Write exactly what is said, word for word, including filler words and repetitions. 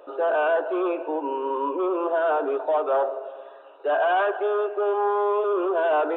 سآتيكم منها بخبر سآتيكم منها